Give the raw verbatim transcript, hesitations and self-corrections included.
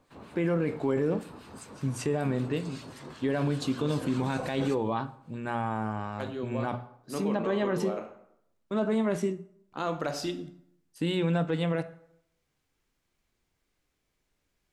Pero recuerdo, sinceramente, yo era muy chico, nos fuimos a Caiobá, una, Caiobá. una, no sí, una playa en Brasil. Lugar. Una playa en Brasil. Ah, Brasil. Sí, una playa en Brasil.